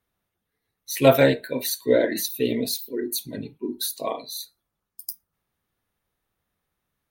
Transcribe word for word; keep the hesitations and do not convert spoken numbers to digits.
Slaveykov Square is famous for its many bookstores.